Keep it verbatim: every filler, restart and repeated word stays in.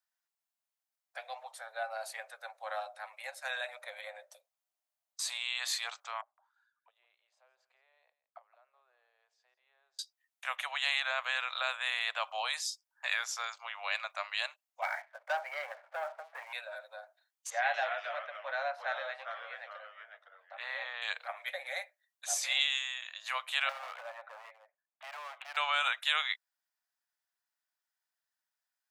Tengo muchas ganas de la siguiente temporada. También sale el año que viene. tú. Sí, es cierto. Oye, ¿y sabes qué? Hablando de series, creo que voy a ir a ver la de The Boys. Esa es muy buena también. Guau, esta está bien, esta está bastante bien, la verdad. Ya Sí, la última la temporada sale el año que viene, creo. También, Eh, también, ¿eh? sí, También yo quiero, el año que viene. quiero, quiero ver, quiero,